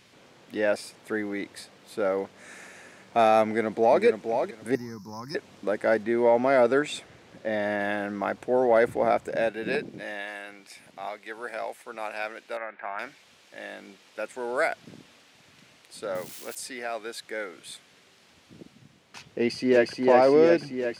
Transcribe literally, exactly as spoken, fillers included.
Yes, three weeks. So uh, I'm gonna blog it, blog it, video blog it, like I do all my others, and my poor wife will have to edit it, and I'll give her hell for not having it done on time, and that's where we're at. So let's see how this goes. A C X plywood.